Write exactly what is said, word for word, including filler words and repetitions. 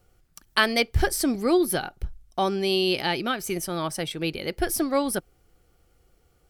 And they'd put some rules up on the, uh, you might have seen this on our social media. They put some rules up